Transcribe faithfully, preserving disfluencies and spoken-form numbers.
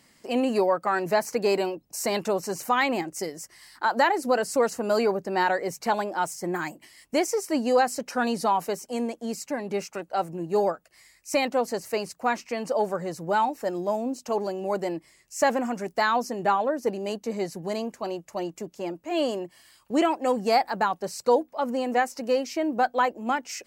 in New York are investigating Santos's finances. Uh, that is what a source familiar with the matter is telling us tonight. This is the U S Attorney's Office in the Eastern District of New York. Santos has faced questions over his wealth and loans totaling more than seven hundred thousand dollars that he made to his winning twenty twenty-two campaign. We don't know yet about the scope of the investigation, but like much